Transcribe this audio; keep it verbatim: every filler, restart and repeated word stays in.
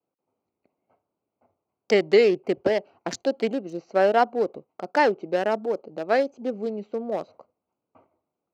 т.д. и т.п. А что ты любишь за свою работу? Какая у тебя работа? Давай я тебе вынесу мозг.